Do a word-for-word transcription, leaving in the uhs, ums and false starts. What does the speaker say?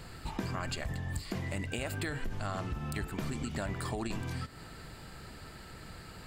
project. And after um, you're completely done coating